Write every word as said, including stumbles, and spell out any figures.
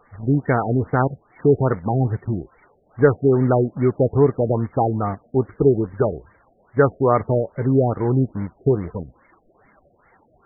डीका अनुसार शेखर बाँझ थिए, जसले उनलाई यो कठोर कदम चाल्न उत्प्रेरित गर्यो, जसको अर्थ रिया रोनीकी छोरी हुन्।